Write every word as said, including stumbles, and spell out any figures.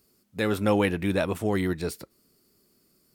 there was no way to do that before. You were just